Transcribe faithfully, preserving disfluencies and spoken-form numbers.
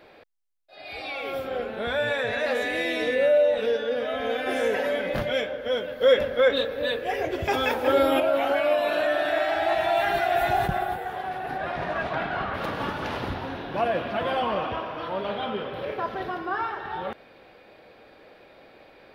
Vale, sácala ahora. O la cambio.